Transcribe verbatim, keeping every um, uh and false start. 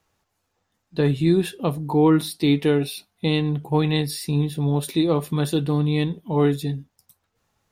The use of gold staters in coinage seems mostly of Macedonian origin.